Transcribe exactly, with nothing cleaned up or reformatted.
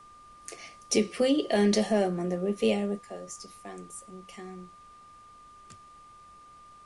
Dupuis owned a home on the Riviera coast of France in Cannes.